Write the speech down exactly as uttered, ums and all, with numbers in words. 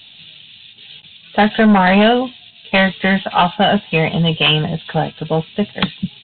Doctor Mario characters also appear in the game as collectible stickers.